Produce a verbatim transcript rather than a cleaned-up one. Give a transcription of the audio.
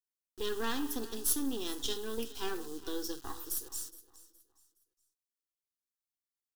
Their ranks and insignia generally parallel those of officers.